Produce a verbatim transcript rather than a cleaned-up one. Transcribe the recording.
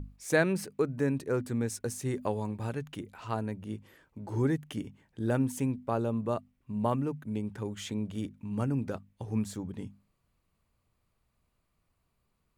ꯁꯥꯝꯁ ꯎꯗ ꯗꯤꯟ ꯏꯜꯇꯨꯠꯃꯤꯁ ꯑꯁꯤ ꯑꯋꯥꯡ ꯚꯥꯔꯠꯀꯤ ꯍꯥꯟꯅꯒꯤ ꯘꯨꯔꯤꯗꯀꯤ ꯂꯝꯁꯤꯡ ꯄꯥꯜꯂꯝꯕ ꯃꯥꯝꯂꯨꯛ ꯅꯤꯡꯊꯧꯁꯤꯡꯒꯤ ꯃꯅꯨꯡꯗ ꯑꯍꯨꯝꯁꯨꯕꯅꯤ꯫